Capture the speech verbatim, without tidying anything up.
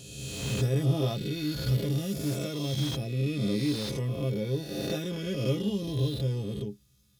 જ્યારે હું રાત્રે એક ખતરનાક વિસ્તારમાંથી ચાલીને નવી રેસ્ટોરન્ટમાં ગયો ત્યારે મને ડરનો અનુભવ થયો હતો.